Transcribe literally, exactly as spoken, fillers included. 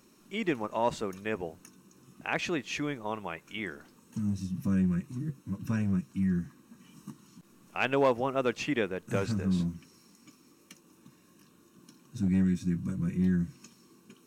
Eden would also nibble, actually chewing on my ear. Oh, she's biting my ear. Biting my ear. I know of one other cheetah that does this. That's what Gabriel used to do, bite my ear.